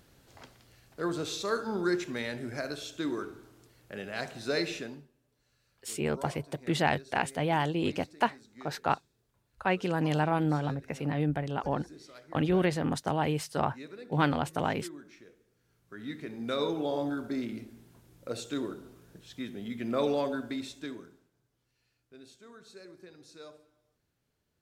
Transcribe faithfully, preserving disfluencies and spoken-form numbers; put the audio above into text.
There was a certain rich man who had a steward, and an accusation. Silta sitten pysäyttää sitä jääliikettä, koska kaikilla niillä rannoilla, mitkä siinä ympärillä on, on juuri semmoista lajistoa, uhanalaista lajistoa.